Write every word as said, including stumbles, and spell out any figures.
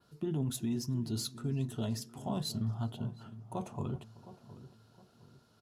Das Bildungswesen des Königreichs Preußen hatte Gotthold